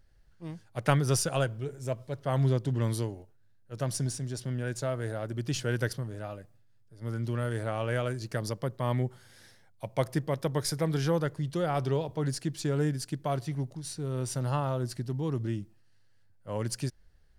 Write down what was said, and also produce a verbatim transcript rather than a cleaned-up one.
Hmm. A tam zase ale zaplať pámu za tu bronzovou. Jo, tam si myslím, že jsme měli třeba vyhrát. Kdyby ty Švedy, tak jsme vyhráli. Tak jsme ten turnaj vyhráli, ale říkám, zaplať pámu. A pak ty parta, pak se tam drželo takový to jádro a pak vždycky přijeli vždycky pár těch kluků z S N H L, vždycky to bylo dobrý. Jo, vždycky